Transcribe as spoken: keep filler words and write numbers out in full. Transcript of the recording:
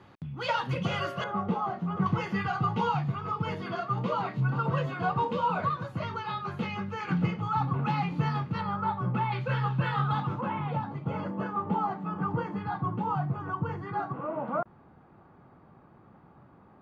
We ought to get us an award from the Wizard of Awards, from the Wizard of Awards, from the Wizard of Awards. I'ma say what I'ma say and feel the people of a rage, feel them, feel them of a rage, feel them, feel them of a rage. We ought to get us an award from the Wizard of Awards, from the Wizard of Awards.